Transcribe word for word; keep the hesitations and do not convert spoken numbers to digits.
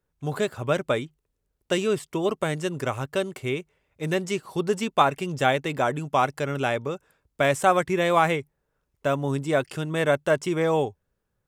मूंखे ख़बर पई त इहो स्टोरु पंहिंजनि ग्राहकनि खे इन्हनि जी ख़ुद जी पार्किंग जाइ ते गाॾियूं पार्क करण लाइ बि पैसा वठी रहियो आहे, त मुंहिंजी अखियुनि में रतु अची वियो।